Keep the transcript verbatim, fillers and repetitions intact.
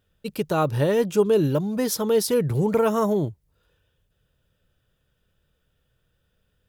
ये किताब है जो मैं लंबे समय से ढूंढ रहा हूँ।